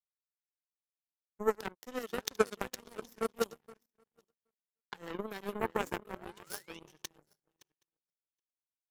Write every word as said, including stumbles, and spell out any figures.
Tyle rzeczy do zobaczenia i zrobienia. Ale Luna nie mogła zapomnieć o swoim życzeniu.